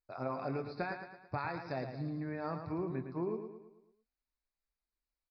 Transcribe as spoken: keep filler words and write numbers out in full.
Alors, à l'obstacle, pareil, ça a diminué un peu, mais peu.